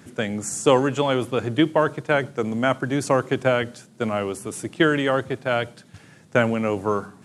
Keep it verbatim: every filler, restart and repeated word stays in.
things. So originally I was the Hadoop architect, then the MapReduce architect, then I was the security architect, then I went over